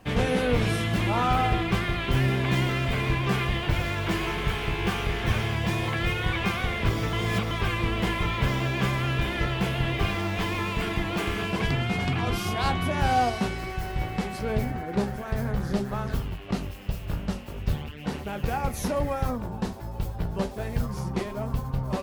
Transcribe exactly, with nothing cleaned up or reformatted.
Mapped out so well, but things get up a